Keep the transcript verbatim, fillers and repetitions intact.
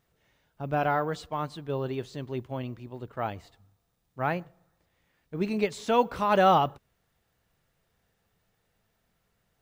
about our responsibility of simply pointing people to Christ, right? That we can get so caught up